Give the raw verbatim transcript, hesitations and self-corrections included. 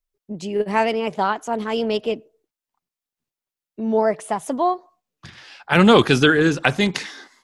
do you have any thoughts on how you make it more accessible? I don't know. Cause there is, I think